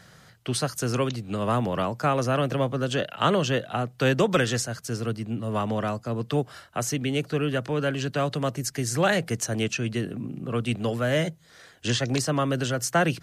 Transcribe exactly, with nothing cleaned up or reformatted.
tu sa chce zrodiť nová morálka, ale zároveň treba povedať, že áno, že, a to je dobre, že sa chce zrodiť nová morálka, lebo tu asi by niektorí ľudia povedali, že to je automaticky zlé, keď sa niečo ide rodiť nové, že však my sa máme držať starých